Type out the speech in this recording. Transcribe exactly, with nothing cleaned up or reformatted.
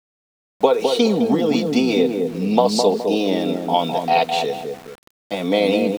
But he really did muscle in on the action. And man, he